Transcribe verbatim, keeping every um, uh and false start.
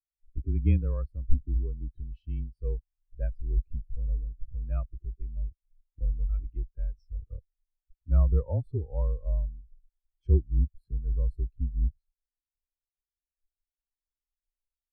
Because, again, there are some people who are new to machines, so that's a little key point I wanted to point out because they might want to know how to get that set up. Now, there also are um, choke groups, and there's also key groups.